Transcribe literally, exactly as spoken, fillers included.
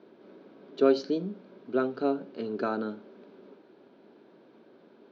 Joycelyn Blanca and Garner